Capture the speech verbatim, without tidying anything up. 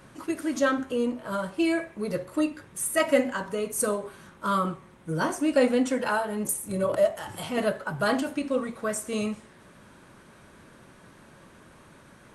Quickly jump in uh, here with a quick second update. So um, last week I ventured out and, you know, I, I had a, a bunch of people requesting